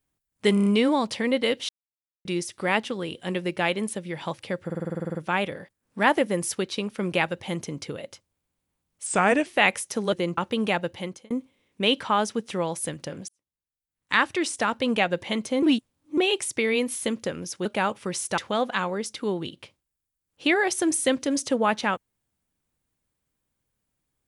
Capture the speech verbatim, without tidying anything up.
The new alternative should be introduced gradually under the guidance of your healthcare provider, rather than switching from gabapentin to it. Side effects to look in stopping gabapentin may cause withdrawal symptoms. After stopping gabapentin, we may experience symptoms. Look out for stop twelve hours to a week. Here are some symptoms to watch out